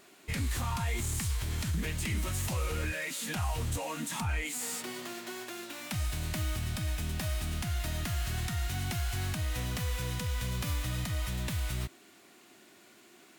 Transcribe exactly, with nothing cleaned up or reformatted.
im Kreis. Mit ihm wird's fröhlich, laut und heiß.